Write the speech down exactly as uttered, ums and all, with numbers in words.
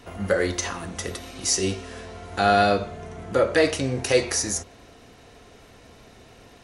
very talented, you see. Uh, but baking cakes is